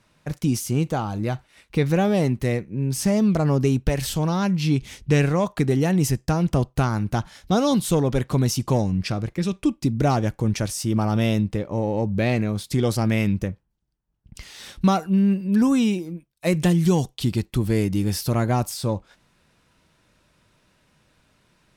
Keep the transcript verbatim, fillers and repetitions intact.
artisti in Italia che veramente mh, sembrano dei personaggi del rock degli anni settanta ottanta, ma non solo per come si concia, perché sono tutti bravi a conciarsi malamente o, o bene o stilosamente, ma mh, lui è dagli occhi che tu vedi questo ragazzo